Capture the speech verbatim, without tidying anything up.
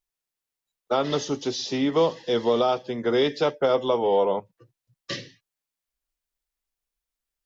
L'anno successivo è volato in Grecia per lavoro.